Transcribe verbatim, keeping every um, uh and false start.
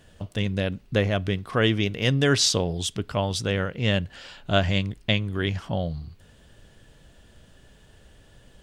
something that they have been craving in their souls because they are in a hang- angry home.